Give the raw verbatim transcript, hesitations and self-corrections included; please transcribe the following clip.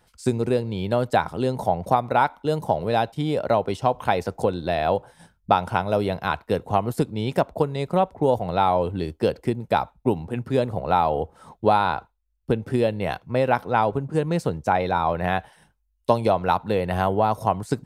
ซึ่งเรื่องนี้นอกจากเรื่องของความรักเรื่องของเวลาที่เราไปชอบใครสักคนแล้วบางครั้งเรายังอาจเกิดความรู้สึกนี้กับคนในครอบครัวของเราหรือเกิดขึ้นกับกลุ่มเพื่อนๆของเราว่าเพื่อนๆเนี่ยไม่รักเราเพื่อนๆไม่สนใจเรานะฮะต้องยอมรับเลยนะฮะว่าความรู้สึก